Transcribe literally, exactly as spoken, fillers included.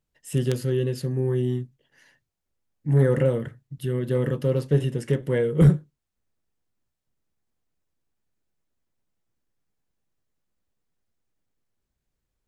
Sí, yo soy en eso muy, muy ahorrador. Yo, yo ahorro todos los pesitos que puedo.